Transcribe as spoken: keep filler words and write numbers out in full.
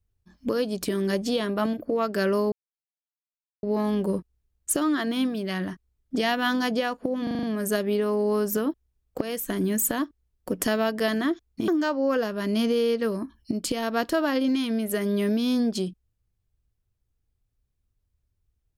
bwe gityo nga giyamba mu kuwagala obwongo, so nga n'emirala gyabanga gya kuwummuza birowoozo, kwesanyusa, kutabagana. Nga bw'olaba ne leero nti abato balina emizannyo mingi